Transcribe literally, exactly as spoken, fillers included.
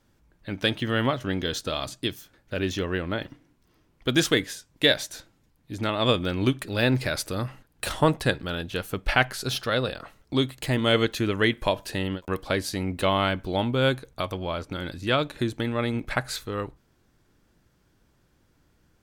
And thank you very much, Ringo Starrs, if that is your real name. But this week's guest is none other than Luke Lancaster, Content Manager for PAX Australia. Luke came over to the ReedPop team, replacing Guy Blomberg, otherwise known as Yug, who's been running PAX for